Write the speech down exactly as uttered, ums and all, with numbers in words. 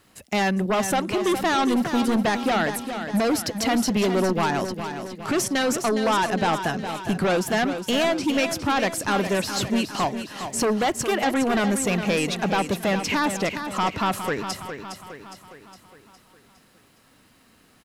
And while some can be found in Cleveland backyards, most tend to be a little wild. Chris knows a lot about them. He grows them, and he makes products out of their sweet pulp. So let's get everyone on the same page about the fantastic pawpaw fruit.